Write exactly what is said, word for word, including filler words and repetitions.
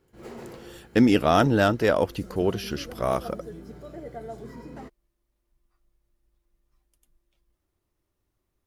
Im Iran lernte er auch die kurdische Sprache.